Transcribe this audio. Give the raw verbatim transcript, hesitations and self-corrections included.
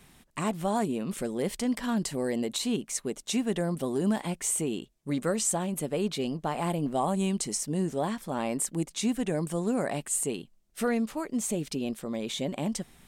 Add volume for lift and contour in the cheeks with Juvederm Voluma X C. Reverse signs of aging by adding volume to smooth laugh lines with Juvederm Volure X C. For important safety information and to